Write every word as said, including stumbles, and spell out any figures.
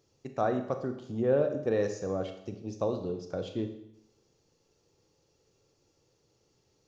E tá aí pra Turquia e Grécia. Eu acho que tem que visitar os dois, cara. Acho que